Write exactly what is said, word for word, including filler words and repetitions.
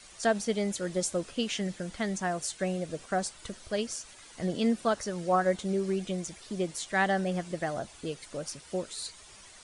Subsidence or dislocation from tensile strain of the crust took place, and the influx of water to new regions of heated strata may have developed the explosive force.